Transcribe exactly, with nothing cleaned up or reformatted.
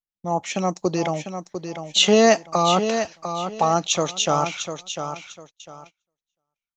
मैं ऑप्शन आपको दे रहा हूँ ऑप्शन आपको दे रहा हूँ छः आठ आठ पाँच और चार और चार और चार